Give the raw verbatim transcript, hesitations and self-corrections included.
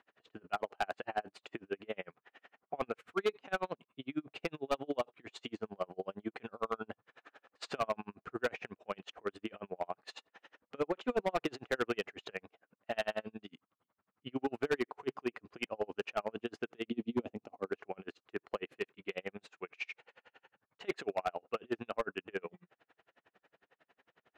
the Battle Pass adds to the game. On the free account, you can level up your season level, and you can earn some progression points towards the unlocks. But what you unlock isn't terribly interesting, and you will very quickly complete all of the challenges that they give you. I think the hardest one is to play fifty games, which takes a while, but isn't hard to do.